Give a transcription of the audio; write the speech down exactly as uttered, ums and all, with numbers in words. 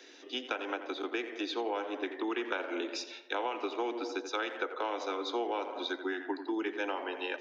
Gita nimetas objekti sooarhitektuuri pärliks ja avaldas lootust, et see aitab kaasa soovaatluse kui kultuurifenomeni